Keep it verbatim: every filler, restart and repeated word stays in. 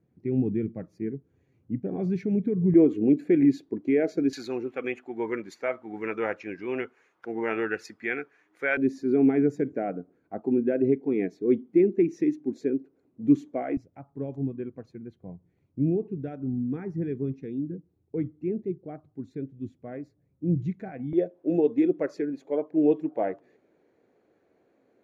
tem um modelo parceiro, e para nós deixou muito orgulhoso, muito feliz, porque essa decisão, juntamente com o governo do estado, com o governador Ratinho Júnior, com o governador Darcy Piana, foi a decisão mais acertada. A comunidade reconhece, oitenta e seis por cento dos pais aprovam o modelo parceiro da escola. Um outro dado mais relevante ainda, oitenta e quatro por cento dos pais indicaria um modelo parceiro da escola para um outro pai.